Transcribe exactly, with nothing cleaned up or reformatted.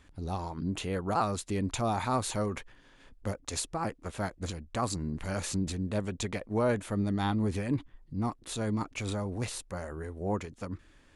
Alarmed, he aroused the entire household, but despite the fact that a dozen persons endeavoured to get word from the man within, not so much as a whisper rewarded them.